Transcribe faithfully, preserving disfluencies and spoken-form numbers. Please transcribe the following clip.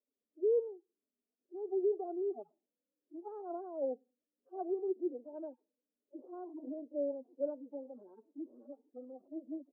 ยิ่งแล้วพอยิ่งตอนนี้อ่ะมึงบ้าอะไรเอาข้าพูดไม่คิดเหมือนกันนะไอ้ข้ามันเพลงโกงเวลากูโกงปัญหามันมัน